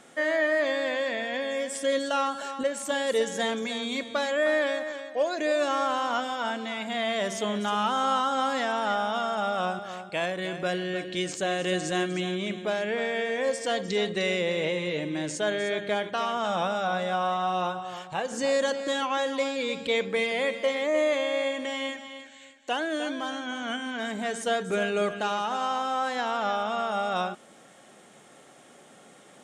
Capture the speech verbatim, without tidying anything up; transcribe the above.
सिलाल सरज़मीं पर कुरान है सुनाया, करबल की सरज़मीं पर सजदे में सर कटाया। हज़रत अली के बेटे ने तन है सब लुटाया।